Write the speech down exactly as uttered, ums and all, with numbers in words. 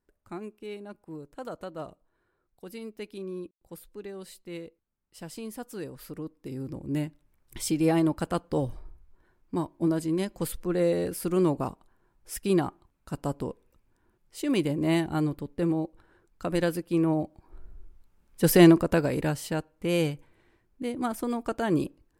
関係なく、ただただ個人的にコスプレをして写真撮影をするっていうのをね、知り合いの方と、まあ、同じねコスプレするのが好きな方と、趣味でねあのとってもカメラ好きの女性の方がいらっしゃって、で、まあ、その方に